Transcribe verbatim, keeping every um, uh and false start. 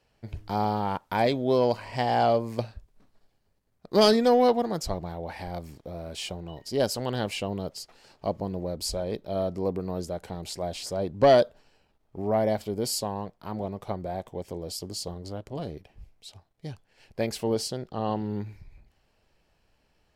Uh, I will have. Well, you know what? What am I talking about? I will have uh, show notes. Yes, I'm going to have show notes up on the website, uh, deliberate noise dot com slash site. But right after this song, I'm going to come back with a list of the songs I played. So, yeah. Thanks for listening. Um,